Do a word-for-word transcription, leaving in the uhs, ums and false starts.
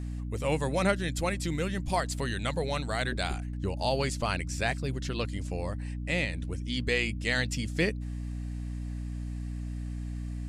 With over one hundred twenty-two million parts for your number one ride or die, you'll always find exactly what you're looking for. And with eBay Guarantee Fit,